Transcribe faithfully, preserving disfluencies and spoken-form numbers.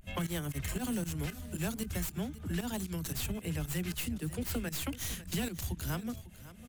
en lien avec leur logement, leur déplacement, leur alimentation et leurs habitudes de consommation via le programme